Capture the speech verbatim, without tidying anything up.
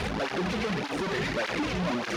like, if you can footage, like,